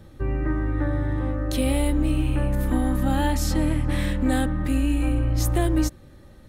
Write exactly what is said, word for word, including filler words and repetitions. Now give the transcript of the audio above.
Και μη φοβάσαι να πεις τα μυστικά.